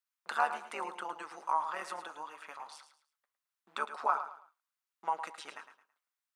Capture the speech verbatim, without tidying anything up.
graviter autour de vous en raison de vos références. De quoi manque-t-il?